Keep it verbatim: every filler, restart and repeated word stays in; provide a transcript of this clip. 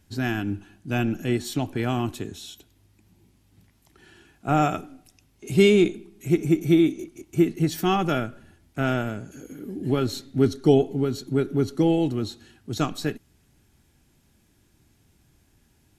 than, than a sloppy artist. Uh, he, he, he, he, his father uh, was, was, was, was, was galled, was, was upset.